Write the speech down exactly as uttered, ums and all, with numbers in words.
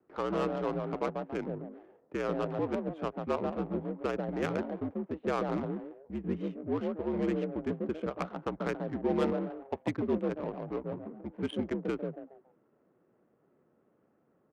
Bernard John Kabat-Zinn. Der Naturwissenschaftler untersucht seit mehr als fünfzig Jahren, wie sich ursprünglich buddhistische Achtsamkeitsübungen auf die Gesundheit auswirken. Inzwischen gibt es